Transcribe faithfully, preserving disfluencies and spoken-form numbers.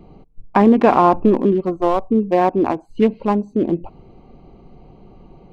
Einige Arten und ihre Sorten werden als Zierpflanzen in